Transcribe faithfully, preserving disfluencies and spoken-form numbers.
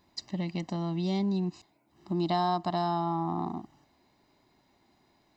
Espero que todo bien y con mirada para